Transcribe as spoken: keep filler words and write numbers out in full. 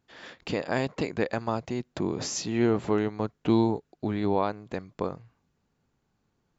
can I take the M R T to Sree Veeramuthu Muneeswaran Temple